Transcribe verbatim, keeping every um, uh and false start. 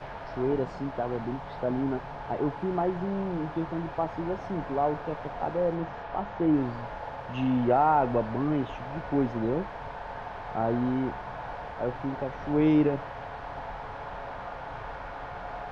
cachoeira assim, que a água é bem cristalina. Eu fui mais em, em questão de passeio assim, que lá o que é focado é nesses passeios de água, banho, esse tipo de coisa, entendeu? Aí, aí eu fui em cachoeira.